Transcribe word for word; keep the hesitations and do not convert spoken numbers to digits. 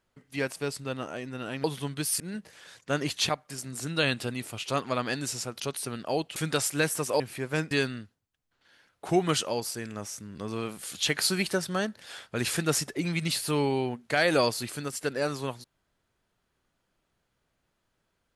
wie als wärst du in deiner, in deinem eigenen Auto so ein bisschen. Dann, ich hab diesen Sinn dahinter nie verstanden, weil am Ende ist es halt trotzdem ein Auto. Ich finde, das lässt das auch in vier Wänden komisch aussehen lassen. Also, checkst du, wie ich das meine? Weil ich finde, das sieht irgendwie nicht so geil aus. Ich finde, das sieht dann eher so nach